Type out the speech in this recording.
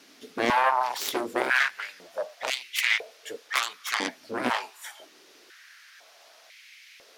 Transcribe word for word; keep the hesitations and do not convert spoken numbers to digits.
Barely surviving the paycheck-to-paycheck life.